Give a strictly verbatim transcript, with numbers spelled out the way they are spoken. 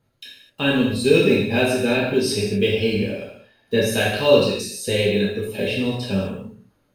I'm observing passive aggressive behavior, the psychologist said in a professional tone.